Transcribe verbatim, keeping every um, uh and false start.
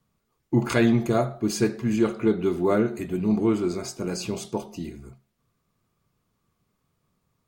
Ukrajinka possède plusieurs clubs de voile et de nombreuses installations sportives.